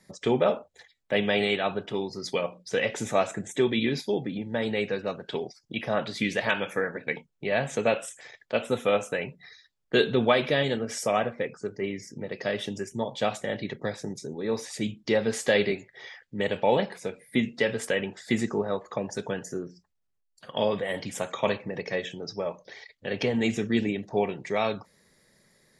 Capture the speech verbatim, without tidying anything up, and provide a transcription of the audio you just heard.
tool belt, they may need other tools as well. So exercise can still be useful, but you may need those other tools. You can't just use a hammer for everything. Yeah. So that's, that's the first thing. The, the weight gain and the side effects of these medications is not just antidepressants. We also see devastating metabolic, so f- devastating physical health consequences of antipsychotic medication as well. And again, these are really important drugs.